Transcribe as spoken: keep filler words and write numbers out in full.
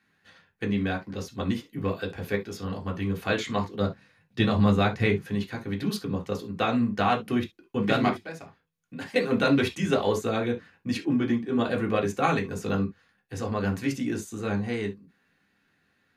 Wenn die merken, dass man nicht überall perfekt ist, sondern auch mal Dinge falsch macht oder denen auch mal sagt, hey, finde ich kacke, wie du es gemacht hast. Und dann dadurch... und dann mach's besser. Nein, und dann durch diese Aussage nicht unbedingt immer everybody's darling ist, sondern es auch mal ganz wichtig ist zu sagen, hey,